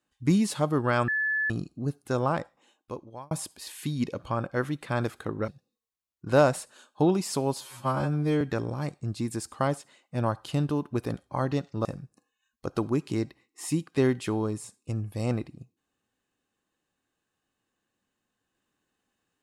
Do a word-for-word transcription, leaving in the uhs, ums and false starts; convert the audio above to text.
Bees hover around me with delight, but wasps feed upon every kind of corruption. Thus, holy souls find their delight in Jesus Christ and are kindled with an ardent love for him. But the wicked seek their joys in vanity.